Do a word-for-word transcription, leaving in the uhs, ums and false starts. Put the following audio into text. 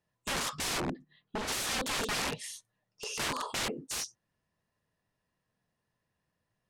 uwchben, nodweddiaeth, lluwchwynt.